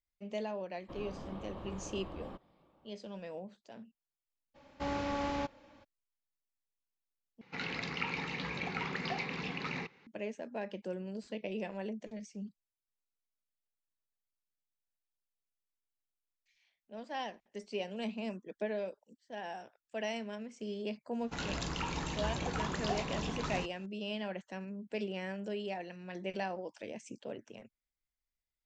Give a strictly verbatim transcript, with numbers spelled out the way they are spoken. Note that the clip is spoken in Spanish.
laboral que yo sentí al principio y eso no me gusta. Presa para que todo el mundo se caiga mal entre sí. No, o sea, te estoy dando un ejemplo, pero, o sea, fuera de mame, sí, es como que todas las personas que veía que antes se caían bien, ahora están peleando y hablan mal de la otra y así todo el tiempo.